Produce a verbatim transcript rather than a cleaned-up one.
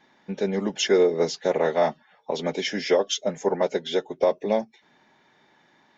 Teniu l'opció de descarregar els mateixos jocs en format executable.